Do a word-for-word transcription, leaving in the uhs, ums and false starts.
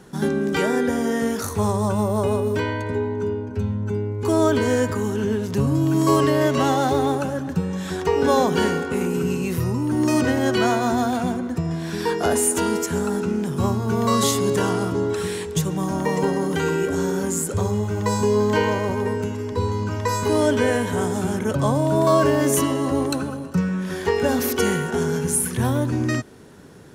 منگل خواب گل گلدون من، ماه ایوون من، از تو تنها شدم چو ماهی از آب. گل هر آرزو رفته از رنگ